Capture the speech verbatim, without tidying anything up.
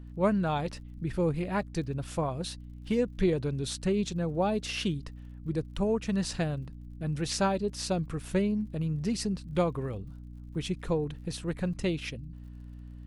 One night, before he acted in a farce, he appeared on the stage in a white sheet with a torch in his hand and recited some profane and indecent doggerel, which he called his recantation.